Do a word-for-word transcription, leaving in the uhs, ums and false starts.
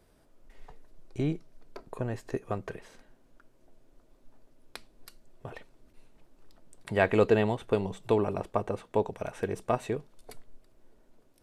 y con este van tres. Vale. Ya que lo tenemos, podemos doblar las patas un poco para hacer espacio.